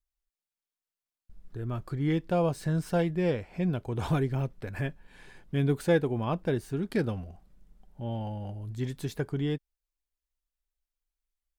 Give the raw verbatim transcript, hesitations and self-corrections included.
でまあクリエイターは繊細で変なこだわりがあってね、めんどくさいとこもあったりするけども、自立したクリエイター